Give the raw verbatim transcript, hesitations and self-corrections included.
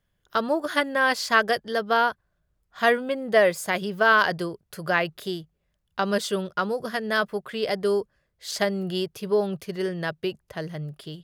ꯑꯃꯨꯛ ꯍꯟꯅ ꯁꯥꯒꯠꯂꯕ ꯍꯔꯃꯤꯟꯗꯔ ꯁꯥꯍꯤꯕ ꯑꯗꯨ ꯊꯨꯒꯥꯏꯈꯤ ꯑꯃꯁꯨꯡ ꯑꯃꯨꯛ ꯍꯟꯅ ꯄꯨꯈ꯭ꯔꯤ ꯑꯗꯨ ꯁꯟꯒꯤ ꯊꯤꯕꯣꯡ ꯊꯤꯔꯤꯜꯅ ꯄꯤꯛ ꯊꯜꯍꯟꯈꯤ꯫